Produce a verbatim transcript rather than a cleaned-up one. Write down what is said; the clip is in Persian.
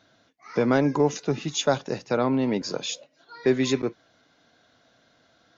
به من گفت و هیچ وقت احترام نمیگذاشت، به ویژه به